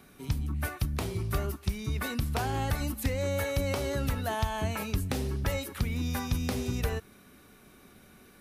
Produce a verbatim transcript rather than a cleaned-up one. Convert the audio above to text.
People thieving, fighting, telling lies. They create